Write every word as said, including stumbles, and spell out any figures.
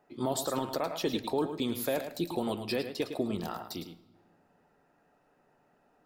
mostrano tracce di colpi inferti con oggetti acuminati.